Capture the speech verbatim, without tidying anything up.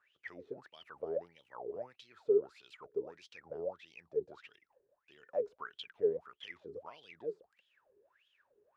patients by providing a variety of services with the latest technology in dentistry. They are experts at caring for patients of all ages.